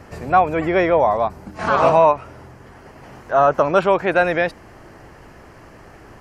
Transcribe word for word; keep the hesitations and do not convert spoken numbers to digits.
行，那我们就一个一个玩吧。然后，呃，等的时候可以在那边。